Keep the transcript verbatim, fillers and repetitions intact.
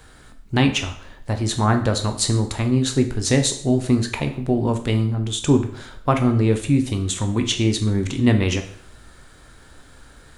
Nature, that his mind does not simultaneously possess all things capable of being understood, but only a few things from which he is moved in a measure.